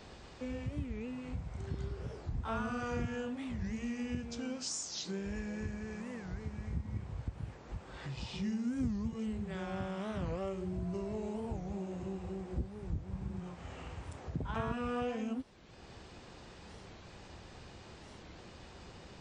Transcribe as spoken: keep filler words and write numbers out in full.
I'm here to stay. You and I alone. I'm